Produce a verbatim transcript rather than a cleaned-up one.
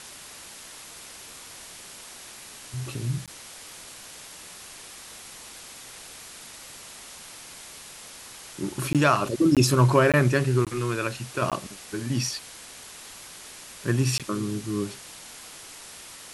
Ok. Figata, quindi sono coerenti anche col nome della città. Bellissimo, bellissima come cosa.